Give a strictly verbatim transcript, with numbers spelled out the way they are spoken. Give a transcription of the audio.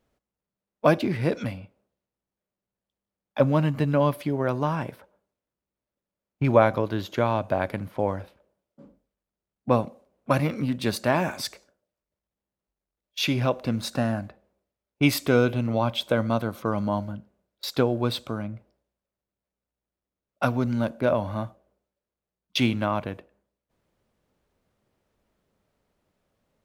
Why'd you hit me? I wanted to know if you were alive. He waggled his jaw back and forth. Well, why didn't you just ask? She helped him stand. He stood and watched their mother for a moment, still whispering. I wouldn't let go, huh? G nodded.